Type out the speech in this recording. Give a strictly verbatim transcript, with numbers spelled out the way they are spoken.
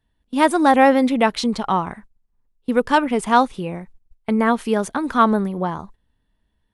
He has a letter of introduction to R. He recovered his health here, and now feels uncommonly well.